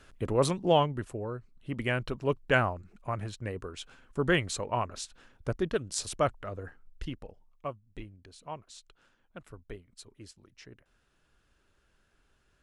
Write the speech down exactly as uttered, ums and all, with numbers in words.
It wasn't long before he began to look down on his neighbors for being so honest that they didn't suspect other people of being dishonest and for being so easily cheated.